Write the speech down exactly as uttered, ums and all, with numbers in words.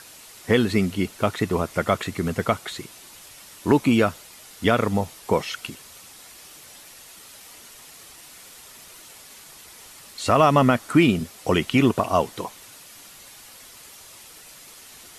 Helsinki kaksituhattakaksikymmentäkaksi. Lukija Jarmo Koski. Salama McQueen oli kilpa-auto.